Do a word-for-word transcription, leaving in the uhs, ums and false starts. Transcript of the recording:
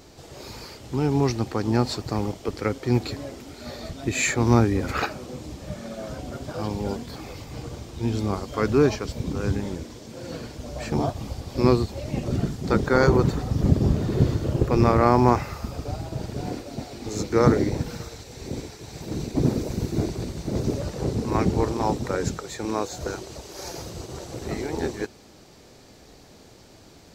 Ну и можно подняться там вот по тропинке еще наверх. Вот. Не знаю, пойду я сейчас туда или нет. В общем, у нас такая вот панорама с горы на Горно-Алтайск. восемнадцатое июня две тысячи